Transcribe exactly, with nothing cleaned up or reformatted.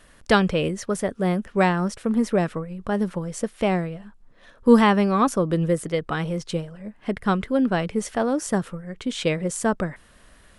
Dantes was at length roused from his reverie by the voice of Feria, who, having also been visited by his jailer, had come to invite his fellow sufferer to share his supper.